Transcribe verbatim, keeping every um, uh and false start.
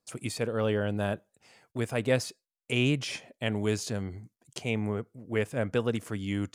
That's what you said earlier, and that with, I guess, age and wisdom came wi- with an ability for you